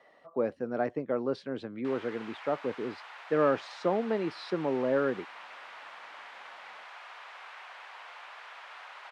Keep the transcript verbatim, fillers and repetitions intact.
with, and that I think our listeners and viewers are going to be struck with, is there are so many similarities